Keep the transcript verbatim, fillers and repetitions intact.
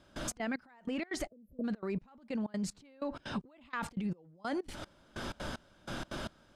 Democrat leaders and some of the Republican ones too would have to do the one thing